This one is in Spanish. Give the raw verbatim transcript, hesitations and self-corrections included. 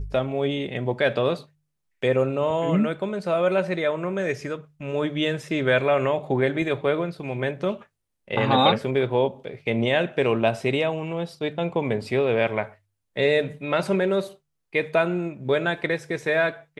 está muy en boca de todos, pero no, no Ujú. he comenzado a ver la serie, aún no me decido muy bien si verla o no. Jugué el videojuego en su momento, eh, me Ajá. parece un videojuego eh, genial, pero la serie aún no estoy tan convencido de verla. Eh, más o menos, ¿qué tan buena crees que sea?